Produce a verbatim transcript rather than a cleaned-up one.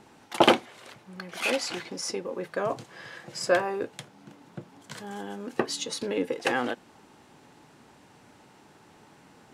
There we go, so you can see what we've got. So um, let's just move it down.